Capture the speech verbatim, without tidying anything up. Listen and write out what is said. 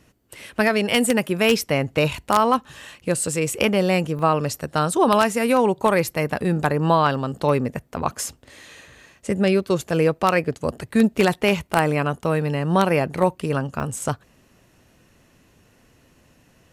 Mä kävin ensinnäkin Veisteen tehtaalla, jossa siis edelleenkin valmistetaan suomalaisia joulukoristeita ympäri maailman toimitettavaksi. Sitten mä jutustelin jo parikymmentä vuotta kynttilätehtailijana toimineen Maria Drokilan kanssa.